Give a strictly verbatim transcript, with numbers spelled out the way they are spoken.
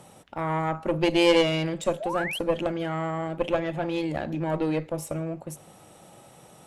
a provvedere in un certo senso per la mia, per la mia famiglia, di modo che possano comunque